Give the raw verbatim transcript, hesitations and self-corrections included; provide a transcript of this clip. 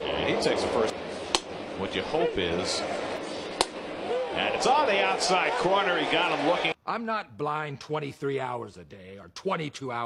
He takes the first. What you hope is, and it's on the outside corner. He got him looking. I'm not blind twenty-three hours a day or twenty-two hours.